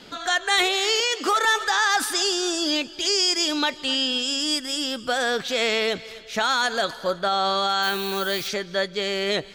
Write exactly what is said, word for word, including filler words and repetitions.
कदहीं घुरंदासी teary मटीरी बख्शे शाल खुदा मुर्शिद जे